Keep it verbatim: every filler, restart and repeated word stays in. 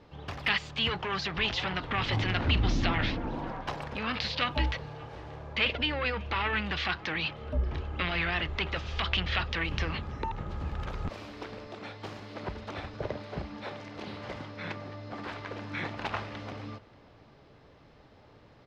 Castile grows a reach from the prophets and the people starve. You want to stop it? Take the oil powering the factory. And while you're at it, take the fucking factory too.